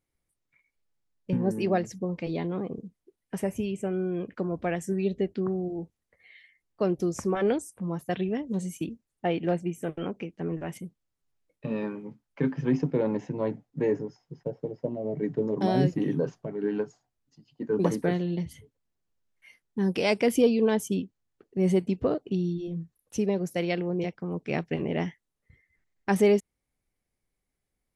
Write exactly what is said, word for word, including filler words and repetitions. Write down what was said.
Eh, no sé, igual Mm, supongo que allá, ¿no? En- o sea, sí, son como para subirte tú con tus manos como hasta arriba. No sé si ahí lo has visto, ¿no? Que también lo hacen. em, creo que se lo hizo, pero en ese no hay de esos. O sea, solo son los barritos Ah, normales y ok. las paralelas, así chiquitas, Las bonitas. paralelas. Aunque acá sí hay uno así de ese tipo y sí me gustaría algún día como que aprender a hacer